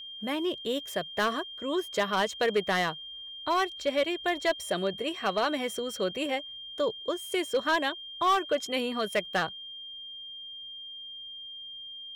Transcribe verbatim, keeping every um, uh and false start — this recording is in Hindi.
मैंने एक सप्ताह क्रूज़ जहाज पर बिताया और चेहरे पर जब समुद्री हवा महसूस होती है तो उससे सुहाना और कुछ नहीं हो सकता।